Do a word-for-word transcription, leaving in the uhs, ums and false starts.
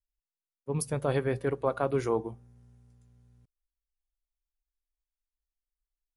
Vamos tentar reverter o placar do jogo.